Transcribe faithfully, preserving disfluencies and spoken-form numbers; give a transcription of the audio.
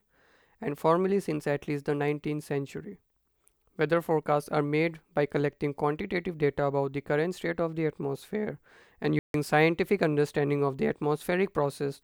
and formally since at least the nineteenth century. Weather forecasts are made by collecting quantitative data about the current state of the atmosphere and using scientific understanding of the atmospheric process